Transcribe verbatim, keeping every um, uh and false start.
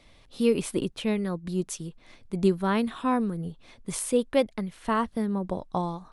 Here is the eternal beauty, the divine harmony, the sacred, unfathomable awe.